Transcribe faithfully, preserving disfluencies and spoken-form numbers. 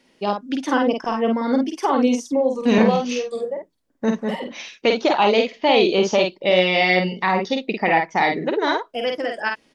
Ya bir tane kahramanın bir tane ismi olur falan diye böyle. Peki Alexei e, şey e, erkek bir karakterdi değil mi? Evet evet